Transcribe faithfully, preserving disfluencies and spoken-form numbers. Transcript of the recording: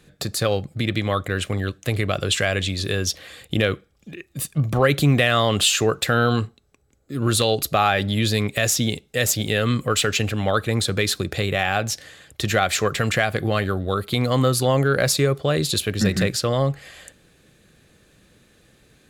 to tell B two B marketers when you're thinking about those strategies is, you know, breaking down short-term results by using S E M or search engine marketing. So basically paid ads to drive short-term traffic while you're working on those longer S E O plays, just because mm-hmm. they take so long.